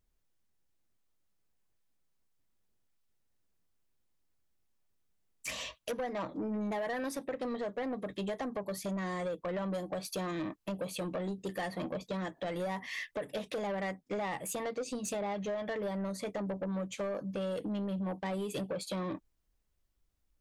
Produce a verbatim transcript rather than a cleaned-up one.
Eh, bueno, mm, la verdad no sé por qué me sorprendo, porque yo tampoco sé nada de Colombia en cuestión, en cuestión políticas o en cuestión actualidad, porque es que la verdad, la, siéndote sincera, yo en realidad no sé tampoco mucho de mi mismo país en cuestión